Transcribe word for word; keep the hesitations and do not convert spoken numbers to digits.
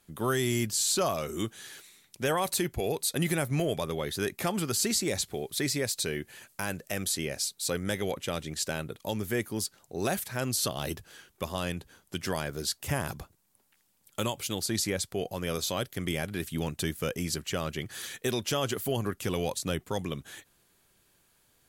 Agreed. So there are two ports, and you can have more, by the way. So it comes with a C C S port, C C S two, and M C S, so megawatt charging standard, on the vehicle's left-hand side behind the driver's cab. An optional C C S port on the other side can be added if you want to for ease of charging. It'll charge at four hundred kilowatts, no problem.